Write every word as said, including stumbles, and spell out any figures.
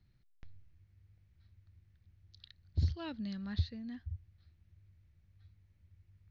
славная машина